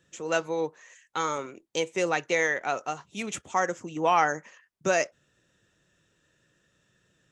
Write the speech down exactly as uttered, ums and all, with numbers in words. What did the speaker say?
level um, and feel like they're a, a huge part of who you are. But